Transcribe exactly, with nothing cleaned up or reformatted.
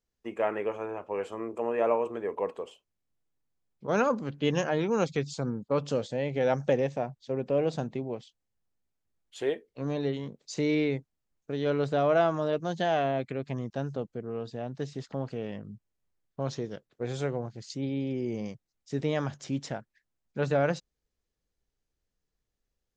y cosas de esas, porque son como diálogos medio cortos. Bueno, pues tiene, hay algunos que son tochos, ¿eh? Que dan pereza, sobre todo los antiguos. ¿Sí? Y me leí- Sí, pero yo los de ahora modernos ya creo que ni tanto, pero los de antes sí es como que, ¿cómo se dice? Pues eso, como que sí, sí tenía más chicha. Los de ahora